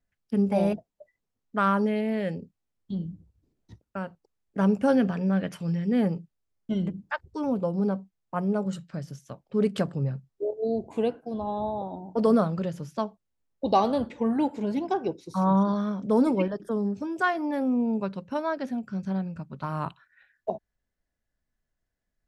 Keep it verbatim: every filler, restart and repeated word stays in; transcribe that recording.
근데 어, 나는 응, 그러니까 남편을 만나기 전에는 내 응. 짝꿍을 너무나 만나고 싶어 했었어. 돌이켜 보면. 오, 그랬구나. 어, 어, 너는 안 그랬었어? 나는 별로 그런 생각이 없었어. 아, 너는 원래 좀 혼자 있는 걸 더 편하게 생각하는 사람인가 보다. 어,